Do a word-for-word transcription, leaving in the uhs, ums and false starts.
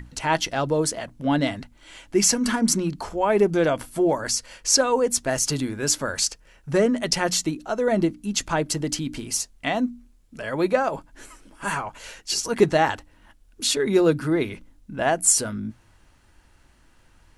Attach elbows at one end. They sometimes need quite a bit of force, so it's best to do this first. Then attach the other end of each pipe to the T-piece. And there we go. Wow, just look at that. I'm sure you'll agree. That's some